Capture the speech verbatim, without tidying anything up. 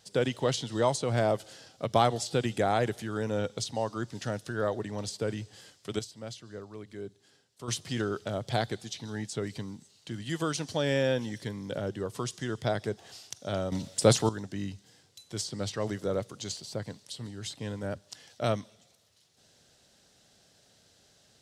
study questions. We also have a Bible study guide. If you're in a, a small group and you're trying to figure out what do you want to study for this semester, we've got a really good First Peter uh, packet that you can read. So you can do the YouVersion plan. You can uh, do our First Peter packet. Um, so that's where we're going to be this semester. I'll leave that up for just a second. Some of you are scanning that. Um,